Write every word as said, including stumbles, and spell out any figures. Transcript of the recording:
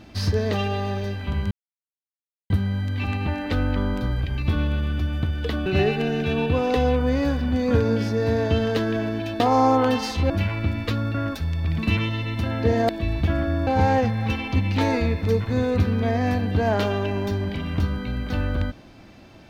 Say, live in a world with music, all restraint. They try to keep a good man down.